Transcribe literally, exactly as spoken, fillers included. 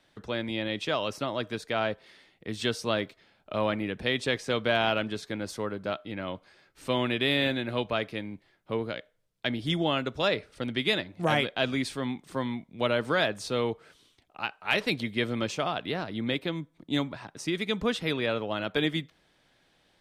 to play in the N H L. It's not like this guy is just like, oh, I need a paycheck so bad, I'm just going to sort of, you know, phone it in and hope I can hope I, I mean, he wanted to play from the beginning, right? At, at least from, from what I've read. So I, I think you give him a shot. Yeah, you make him, you know, see if you can push Haley out of the lineup. And if he